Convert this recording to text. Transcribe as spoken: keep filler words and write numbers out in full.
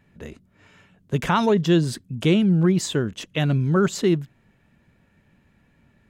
The college's game research and immersive